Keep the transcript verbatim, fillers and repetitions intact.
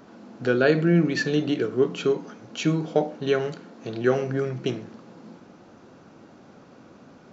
The Library recently did A roadshow on Chew Hock Leong and Leong Yoon Pin